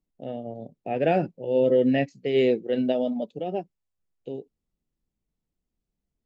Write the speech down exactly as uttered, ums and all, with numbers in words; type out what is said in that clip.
आगरा और next day Vrindavan Mathura का। तो